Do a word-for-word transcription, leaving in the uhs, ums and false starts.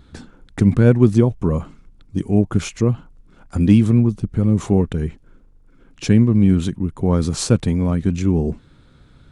Compared with the opera, the orchestra, and even with the pianoforte, chamber music requires a setting like a jewel.